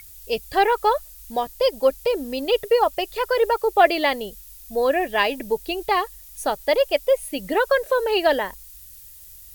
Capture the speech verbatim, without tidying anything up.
ଏଥରକ ମତେ ଗୋଟେ ମିନିଟ୍ ବି ଅପେକ୍ଷା କରିବାକୁ ପଡ଼ିଲାନି । ମୋର ରାଇଡ୍ ବୁକିଂଟା ସତରେ କେତେ ଶୀଘ୍ର କନଫର୍ମ ହେଇଗଲା!